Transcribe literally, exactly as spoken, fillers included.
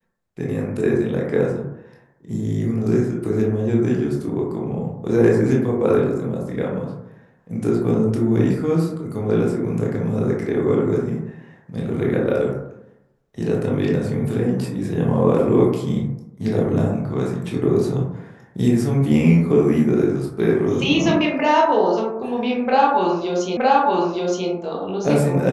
tenían tres en la casa y uno de esos, pues el mayor de ellos tuvo como, o sea, ese es el papá de los demás, digamos. Entonces cuando tuvo hijos, como de la segunda camada de creo o algo así, me lo regalaron. Y era también así un French y se llamaba Rocky y era blanco, así churoso. Y son bien jodidos esos perros, Sí, son ¿no? bien bravos, son como bien bravos, yo siento, bravos, yo siento, no sé Hacen, cómo.